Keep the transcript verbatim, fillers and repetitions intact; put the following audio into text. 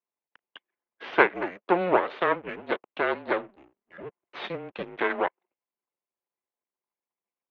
石籬東華三院日間幼兒園遷建計劃